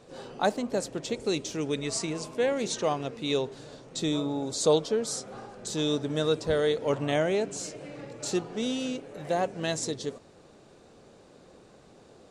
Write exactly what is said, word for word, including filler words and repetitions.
I think that's particularly true when you see his very strong appeal to soldiers, to the military ordinariates, to be that message of